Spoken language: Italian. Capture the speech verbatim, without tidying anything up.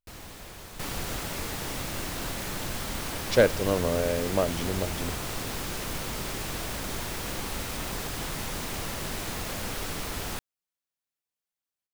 Certo, no, no, eh, immagino, immagino.